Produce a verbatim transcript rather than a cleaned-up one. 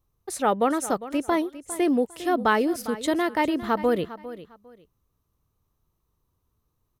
ଶ୍ରବଣ ଶକ୍ତି ପାଇଁ ସେ ମୁଖ୍ୟ ବାୟୁ ସୂଚନାକାରୀ ଭାବରେ